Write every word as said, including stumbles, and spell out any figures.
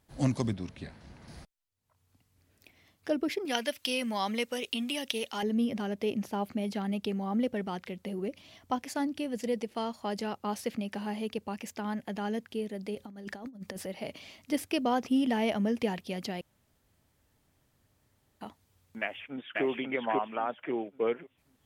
उनको भी दूर किया। कुलभूषण जाधव के मामले पर इंडिया के आलमी अदालत इंसाफ में जाने के मामले पर बात करते हुए पाकिस्तान के वज़ीर दिफा ख्वाजा आसिफ ने कहा है कि पाकिस्तान अदालत के रद्द अमल का मुंतज़िर है, जिसके बाद ही लाए अमल तैयार किया जाएगा। नेशनल सिक्योरिटी के मामलात के ऊपर